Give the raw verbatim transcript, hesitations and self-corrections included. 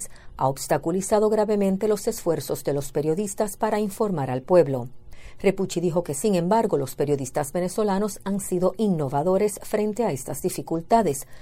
ha obstaculizado gravemente los esfuerzos de los periodistas para informar al pueblo. Repucci dijo que, sin embargo, los periodistas venezolanos han sido innovadores frente a estas dificultades,